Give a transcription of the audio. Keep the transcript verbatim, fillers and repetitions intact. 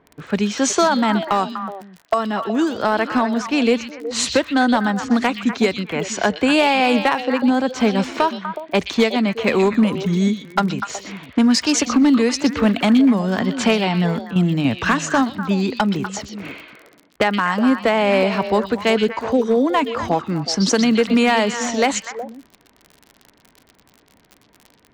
Fordi så sidder man og ånder ud, og der kommer måske lidt spyt med, når man sådan rigtig giver den gas. Og det er i hvert fald ikke noget, der taler for, at kirkerne kan åbne lige om lidt. Men måske så kunne man løse det på en anden måde, og det taler jeg med en præst om lige om lidt. Der er mange, der har brugt begrebet coronakroppen, som sådan en lidt mere slask